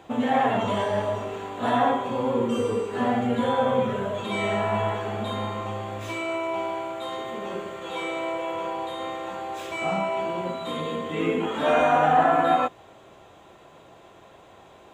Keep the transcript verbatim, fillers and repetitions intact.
Dada aku bukan jodohnya. Aku titipkan